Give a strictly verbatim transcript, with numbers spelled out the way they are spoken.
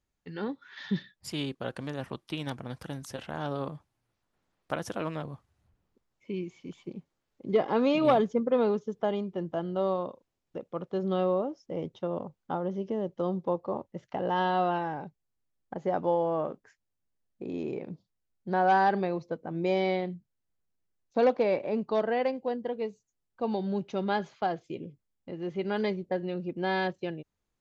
¿no? Sí, para cambiar la rutina, para no estar encerrado, para hacer algo nuevo. Sí, sí, sí. Yo, a mí Y igual, siempre me gusta estar intentando deportes nuevos. De hecho, ahora sí que de todo un poco. Escalaba, hacía box y nadar me gusta también. Solo que en correr encuentro que es como mucho más fácil. Es decir, no necesitas ni un gimnasio ni...